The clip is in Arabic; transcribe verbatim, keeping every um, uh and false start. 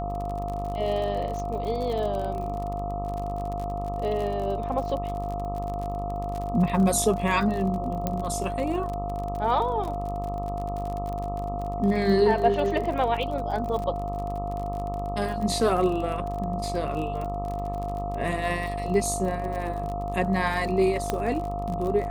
آه اسمه ايه آه آه محمد صبحي. محمد صبحي عامل المسرحية؟ اه بشوف لك المواعيد ونبقى نظبط. ان شاء الله ان شاء الله. آه لسه انا ليا سؤال دوري.